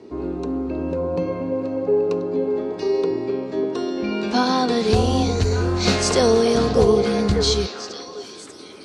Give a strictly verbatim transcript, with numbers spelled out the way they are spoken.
Poverty, still your golden chips.